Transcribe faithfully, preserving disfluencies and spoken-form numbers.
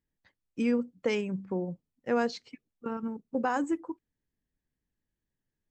E o tempo, eu acho que o plano, o básico